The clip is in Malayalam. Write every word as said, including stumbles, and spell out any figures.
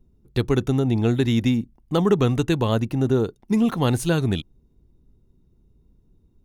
കുറ്റപ്പെടുത്തുന്ന നിങ്ങളുടെ രീതി നമ്മുടെ ബന്ധത്തെ ബാധിക്കുന്നത് നിങ്ങൾക്ക് മനസ്സിലാകുന്നിൽ.